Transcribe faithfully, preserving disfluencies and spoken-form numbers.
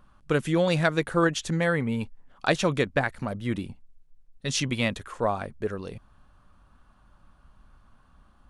But if you only have the courage to marry me, I shall get back my beauty." And she began to cry bitterly.